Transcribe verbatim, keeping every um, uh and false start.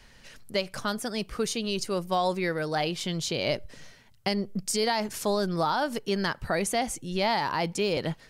They're constantly pushing you to evolve your relationship. And did I fall in love in that process? Yeah, I did.